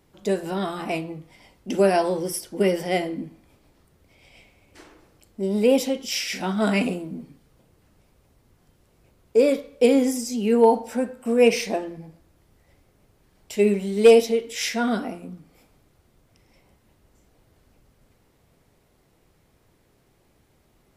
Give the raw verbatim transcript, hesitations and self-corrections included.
divine dwells within. Let it shine. It is your progression to let it shine.